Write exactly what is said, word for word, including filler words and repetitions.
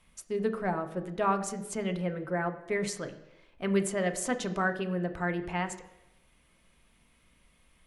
through the crowd, for the dogs had scented him and growled fiercely, and would set up such a barking when the party passed